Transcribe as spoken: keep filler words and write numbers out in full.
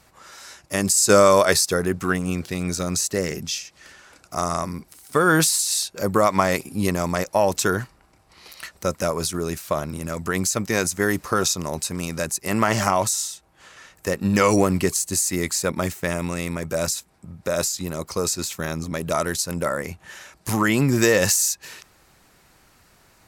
And so I started bringing things on stage. Um, first, I brought my, you know, my altar. Thought that was really fun, you know, bring something that's very personal to me, that's in my house, that no one gets to see except my family, my best, best, you know, closest friends, my daughter Sundari. Bring this